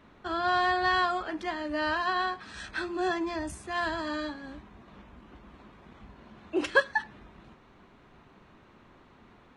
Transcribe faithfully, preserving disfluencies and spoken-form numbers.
Walau udara menyesal.